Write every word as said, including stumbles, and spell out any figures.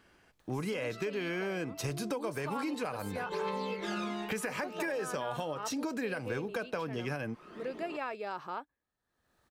우리 애들은 제주도가 외국인 줄 알았네. 글쎄 학교에서 친구들이랑 외국 갔다 온 얘기 하는